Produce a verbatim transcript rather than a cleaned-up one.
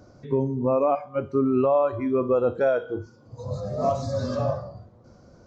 व रहमतुल्लाहि व बरकातुहू।